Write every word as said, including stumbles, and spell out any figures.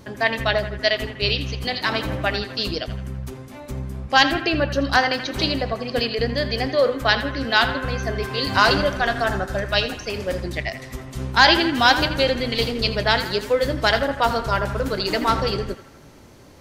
கண்காணிப்பாளர் உத்தரவின் பேரில் சிக்னல் அமைக்கும் பணி தீவிரம். பண்ருட்டி மற்றும் அதனை சுற்றியுள்ள பகுதிகளில் இருந்து தினந்தோறும் பண்ருட்டி நான்கு முனை சந்திப்பில் ஆயிரக்கணக்கான மக்கள் பயணம் செய்து வருகின்றனர். அருகில் மார்க்கெட் பேருந்து நிலையம் என்பதால் எப்பொழுதும் பரபரப்பாக காணப்படும் ஒரு இடமாக இருந்தது.